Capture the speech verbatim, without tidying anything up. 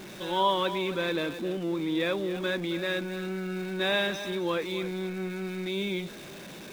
غالب لكم اليوم من الناس وإني